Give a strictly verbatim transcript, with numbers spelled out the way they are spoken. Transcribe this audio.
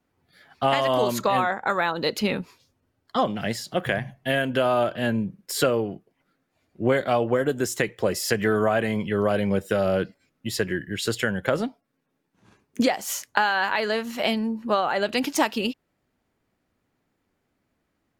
Um, has a cool scar and, around it too. Oh, nice. Okay. And uh, and so where uh, where did this take place? You said you're riding you're riding with uh, you said your your sister and your cousin? Yes. Uh, I live in well, I lived in Kentucky.